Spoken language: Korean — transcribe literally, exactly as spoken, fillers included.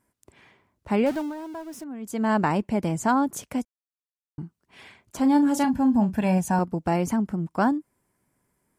반려동물 함바구스 물지마 마이패드에서 치카, 천연 화장품 봉프레에서 모바일 상품권,